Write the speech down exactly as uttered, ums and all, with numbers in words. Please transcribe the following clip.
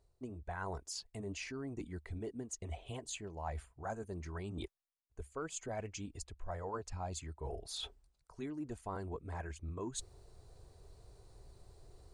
balance and ensuring that your commitments enhance your life rather than drain you. The first strategy is to prioritize your goals. Clearly define what matters most